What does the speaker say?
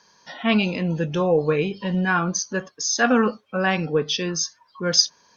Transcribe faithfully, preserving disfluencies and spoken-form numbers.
hanging in the doorway announced that several languages were spoken.